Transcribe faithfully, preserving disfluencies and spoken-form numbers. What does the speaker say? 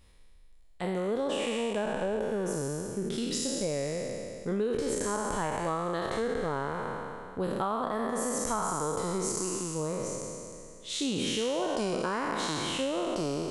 And the little shrew who keeps the fair removed his cob pipe long enough to reply, with all the emphasis possible to his squeaky voice, "She sure do, I she sure do."